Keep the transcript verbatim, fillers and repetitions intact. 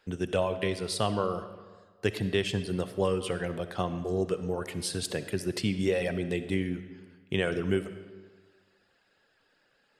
into the dog days of summer, the conditions and the flows are going to become a little bit more consistent because the T V A, I mean, they do, you know, they're moving